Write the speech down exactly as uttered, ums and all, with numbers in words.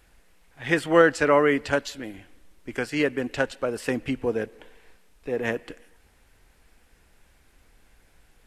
His words had already touched me because he had been touched by the same people that, that had